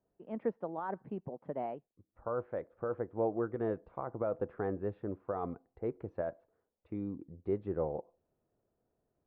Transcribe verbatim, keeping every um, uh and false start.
interest a lot of people today. Perfect, perfect. Well, we're going to talk about the transition from tape cassettes to digital.